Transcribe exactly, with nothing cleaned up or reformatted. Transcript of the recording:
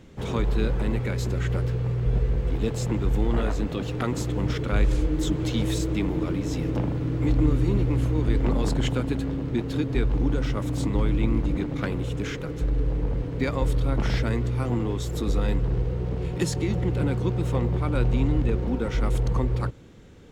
Heute eine Geisterstadt. Die letzten Bewohner sind durch Angst und Streit zutiefst demoralisiert. Mit nur wenigen Vorräten ausgestattet, betritt der Bruderschaftsneuling die gepeinigte Stadt. Der Auftrag scheint harmlos zu sein. Es gilt, mit einer Gruppe von Paladinen der Bruderschaft Kontakt